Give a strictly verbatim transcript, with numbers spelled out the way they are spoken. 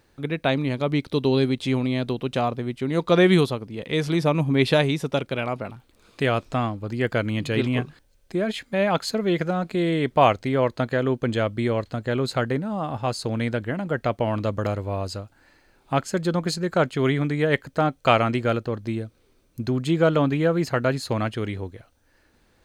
अगले टाइम नहीं हैगा भी एक तो दो दे विच ही होनी है, दो तो चार दे विच होनी है, वो कदे भी हो सकती है। इसलिए सानूं हमेशा ही सतर्क रहना पैना ते आदतां वधिया करनियां चाहीदियां। ते अर्श मैं अक्सर वेखदा कि भारती औरतां कह लो, पंजाबी औरतां कह लो, साडे ना आह सोने दा गहना गट्टा पाउण दा बड़ा रिवाज आ। अक्सर जदों किसी दे घर चोरी हुंदी है, एक तां कारां दी गल तुरदी आ, दूजी गल आउंदी आ भी साडा जी सोना चोरी हो गया।